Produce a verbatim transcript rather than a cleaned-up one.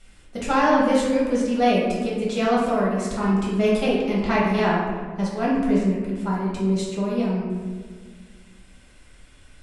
The trial of this group was delayed to give the jail authorities time to vacate and tidy up, as one prisoner confided to Miss Joy Young.